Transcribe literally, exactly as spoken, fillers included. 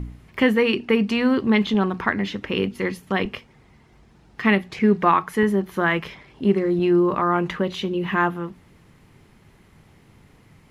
because they, they do mention on the partnership page, there's like kind of two boxes. It's like either you are on Twitch and you have a